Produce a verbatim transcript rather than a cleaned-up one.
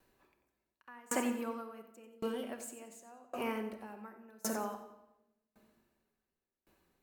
I studied viola with Danny Willett of C S O and uh, Martin Nosedal